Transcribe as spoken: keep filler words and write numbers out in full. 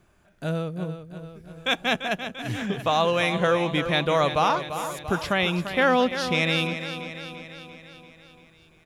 Oh. Following her will be Pandora Box, portraying Carol Channing.